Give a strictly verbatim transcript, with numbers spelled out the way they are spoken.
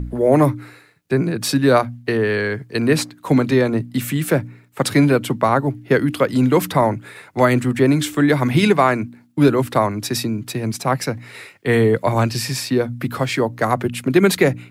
Warner, den tidligere øh, næstkommanderende i FIFA fra Trinidad og Tobago, her ytrer i en lufthavn, hvor Andrew Jennings følger ham hele vejen ud af lufthavnen til, sin, til hans taxa, øh, og han til sidst siger, because you're garbage. Men det, man skal